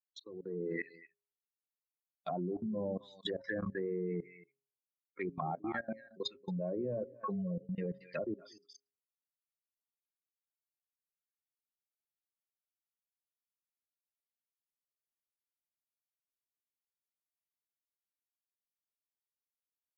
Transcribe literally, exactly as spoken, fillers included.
sobre alumnos, ya sean de primaria o secundaria como universitarios.